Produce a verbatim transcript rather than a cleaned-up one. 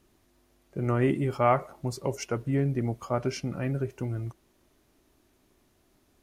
Der neue Irak muss auf stabilen demokratischen Einrichtungen.